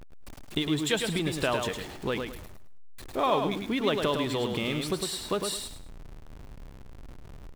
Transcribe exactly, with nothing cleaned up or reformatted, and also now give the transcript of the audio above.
it was just to be nostalgic. Like, oh, we, we liked all these old games. Let's let's